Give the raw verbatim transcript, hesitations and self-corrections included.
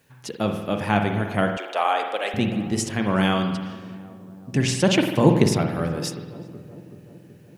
of of having her character die, but I think this time around, there's such a focus on her this